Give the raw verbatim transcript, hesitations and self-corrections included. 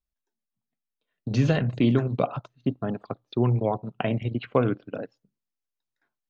Dieser Empfehlung beabsichtigt meine Fraktion morgen einhellig Folge zu leisten.